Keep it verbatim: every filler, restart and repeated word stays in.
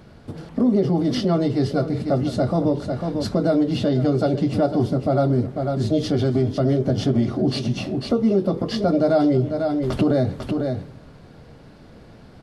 Również uwiecznionych jest na tych tablicach obok. Składamy dzisiaj wiązanki kwiatów, zapalamy znicze, żeby pamiętać, żeby ich uczcić. Robimy to pod sztandarami, które, które